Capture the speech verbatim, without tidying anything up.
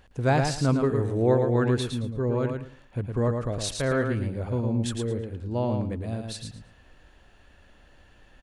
The vast number of war orders from abroad had brought prosperity into homes where it had long been absent.